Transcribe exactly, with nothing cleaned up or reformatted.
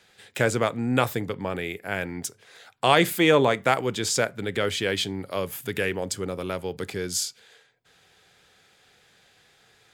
cares about nothing but money. And I feel like that would just set the negotiation of the game onto another level, because